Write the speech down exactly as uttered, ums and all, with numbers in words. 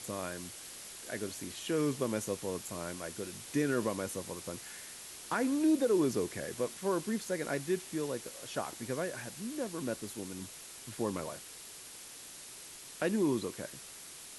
time. I go to see shows by myself all the time. I go to dinner by myself all the time. I knew that it was okay, but for a brief second, I did feel like a shock because I had never met this woman before in my life. I knew it was okay.